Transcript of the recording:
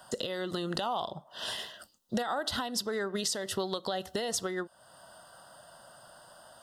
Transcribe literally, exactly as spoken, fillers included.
heirloom doll. There are times where your research will look like this, where you're